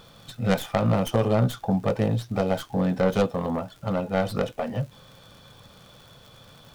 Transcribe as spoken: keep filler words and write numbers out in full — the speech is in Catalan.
les fan els òrgans competents de les comunitats autònomes, en el cas d'Espanya.